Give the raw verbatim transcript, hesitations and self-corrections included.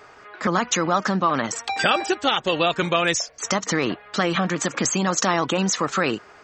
Collect your welcome bonus. Come to Papa welcome bonus. Step three. Play hundreds of casino-style games for free.